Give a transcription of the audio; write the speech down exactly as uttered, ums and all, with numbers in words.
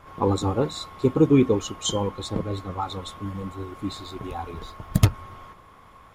Aleshores, qui ha produït el subsòl que serveix de base als fonaments d'edificis i viaris?